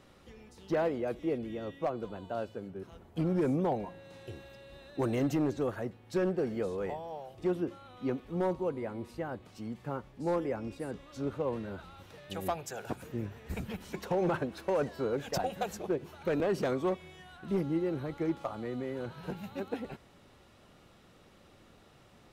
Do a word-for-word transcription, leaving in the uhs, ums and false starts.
家里啊、店里啊放的蛮大声的。音乐梦啊，欸、我年轻的时候还真的有哎、欸，哦、就是也摸过两下吉他，摸两下之后呢，就放着了，嗯、充满挫折感。充满挫折。对，本来想说练一练还可以把妹妹啊。